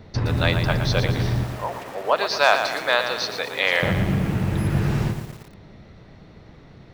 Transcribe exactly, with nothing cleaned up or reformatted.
in the nighttime setting. Oh, what is that? Two mantas in the air.